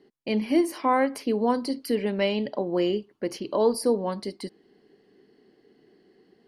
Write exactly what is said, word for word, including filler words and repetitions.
In his heart he wanted to remain away, but he also wanted to